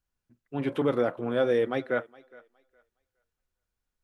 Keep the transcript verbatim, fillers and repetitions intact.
un youtuber de la comunidad de Minecraft.